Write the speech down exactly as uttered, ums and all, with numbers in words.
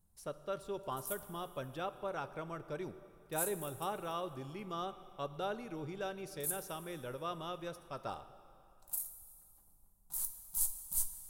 સત્તરસો પાસઠમાં પંજાબ પર આક્રમણ કર્યું ત્યારે મલ્હાર રાવ દિલ્હીમાં અબ્દાલી રોહિલાની સેના સામે લડવામાં વ્યસ્ત હતા.